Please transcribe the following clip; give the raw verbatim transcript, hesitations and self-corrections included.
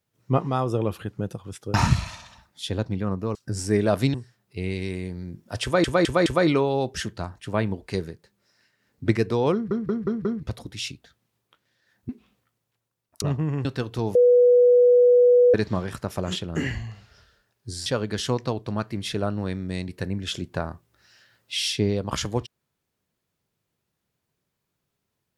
מה, מה עוזר להפחית מתח וסטרס? שאלת מיליון הדולר. זה להבין, התשובה היא, התשובה, התשובה, התשובה היא לא פשוטה, התשובה היא מורכבת. בגדול, התפתחות אישית. יותר טוב, את מערכת ההפעלה שלנו. זה שהרגשות האוטומטיים שלנו הם ניתנים לשליטה. שהמחשבות